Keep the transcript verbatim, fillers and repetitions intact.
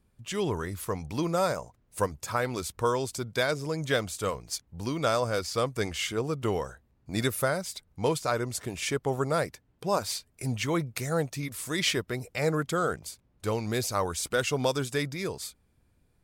Jewelry from Blue Nile. From timeless pearls to dazzling gemstones, Blue Nile has something she'll adore. Need it fast? Most items can ship overnight. Plus, enjoy guaranteed free shipping and returns. Don't miss our special Mother's Day deals.